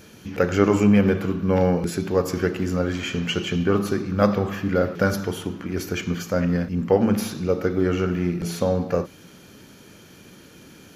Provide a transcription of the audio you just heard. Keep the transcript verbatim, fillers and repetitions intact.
Także rozumiemy trudną sytuację, w jakiej znaleźli się przedsiębiorcy i na tą chwilę w ten sposób jesteśmy w stanie im pomóc. Dlatego jeżeli są tacy